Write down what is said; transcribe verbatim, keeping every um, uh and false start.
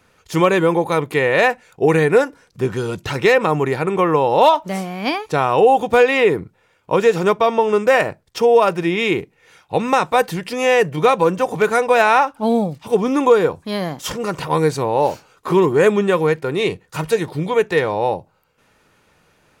주말의 명곡과 함께 올해는 느긋하게 마무리하는 걸로. 네. 자, 오오구팔 님. 어제 저녁밥 먹는데 초 아들이 엄마 아빠 둘 중에 누가 먼저 고백한 거야? 오. 하고 묻는 거예요. 예. 순간 당황해서 그걸 왜 묻냐고 했더니 갑자기 궁금했대요.